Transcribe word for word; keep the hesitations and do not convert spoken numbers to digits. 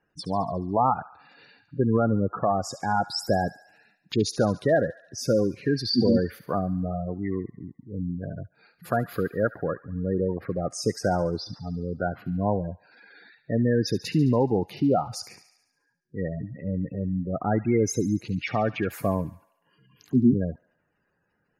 a lot. I've been running across apps that just don't get it. So here's a story mm-hmm. from, uh, we were in uh, Frankfurt Airport and laid over for about six hours on the way back from Norway. And there's a T-Mobile kiosk. Yeah, and, and the idea is that you can charge your phone. Mm-hmm. You know,